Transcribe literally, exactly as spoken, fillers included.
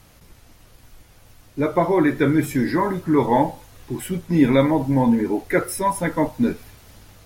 La parole est à Monsieur Jean-Luc Laurent, pour soutenir l'amendement numéro quatre cent cinquante-neuf.